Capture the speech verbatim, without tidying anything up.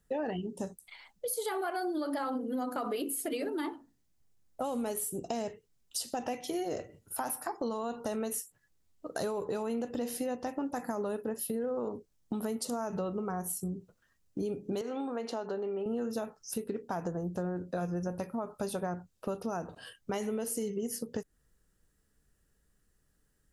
Violenta. Você já mora num lugar, num local bem frio, né? Oh, mas é, tipo, até que faz calor até, mas eu, eu ainda prefiro, até quando tá calor, eu prefiro um ventilador no máximo. E mesmo um ventilador em mim, eu já fico gripada, né? Então eu, eu, às vezes até coloco pra jogar pro outro lado. Mas no meu serviço,